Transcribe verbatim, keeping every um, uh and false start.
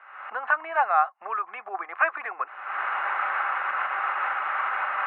नोंथांनि राङा मुलुगनि बबेनिफ्राय फैदोंमोन?